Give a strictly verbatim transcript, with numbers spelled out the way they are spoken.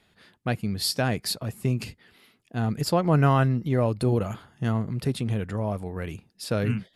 making mistakes, I think um, it's like my nine-year-old daughter. You know, I'm teaching her to drive already. So mm.